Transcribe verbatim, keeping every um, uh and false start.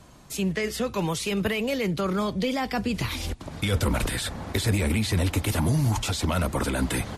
Intenso, como siempre, en el entorno de la capital. Y otro martes. Ese día gris en el que queda mucha semana por delante.